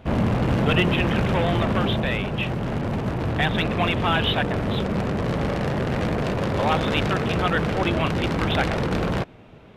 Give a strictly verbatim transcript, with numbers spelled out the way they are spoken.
Good engine control on the first stage. Passing twenty-five seconds. Velocity thirteen forty-one feet per second.